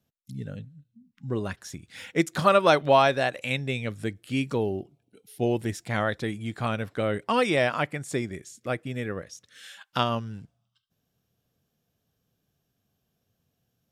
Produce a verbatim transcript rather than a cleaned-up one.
you know, relaxy. It's kind of like why that ending of the giggle for this character, you kind of go, oh yeah, I can see this. Like, you need a rest. Um,